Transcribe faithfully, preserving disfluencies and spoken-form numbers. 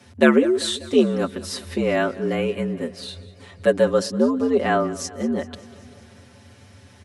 The real sting of its fear lay in this, that there was nobody else in it.